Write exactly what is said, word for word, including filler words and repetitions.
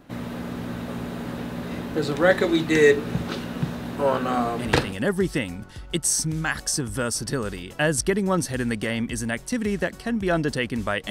There's a record we did on um... anything and everything. It smacks of versatility, as getting one's head in the game is an activity that can be undertaken by